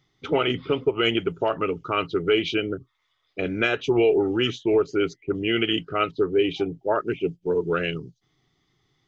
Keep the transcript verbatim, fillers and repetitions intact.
twenty, Pennsylvania Department of Conservation and Natural Resources Community Conservation Partnership Programs.